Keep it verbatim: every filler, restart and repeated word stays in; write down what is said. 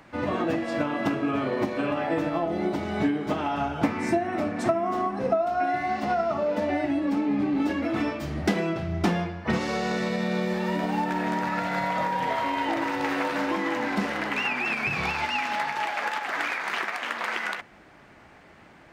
Well, it started to blow till I get home to my San Antonio.